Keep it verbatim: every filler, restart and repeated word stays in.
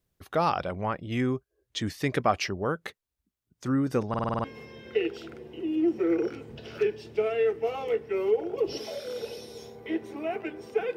of God. I want you to think about your work through the lens. It's evil. It's diabolical. It's lemon scented.